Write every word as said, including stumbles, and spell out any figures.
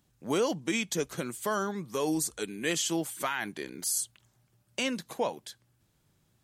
will be to confirm those initial findings. End quote.